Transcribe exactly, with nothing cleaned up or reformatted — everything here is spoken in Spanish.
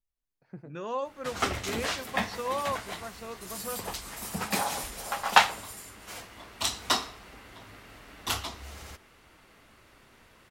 No, pero ¿por qué? ¿Qué pasó? ¿Qué pasó? ¿Qué pasó?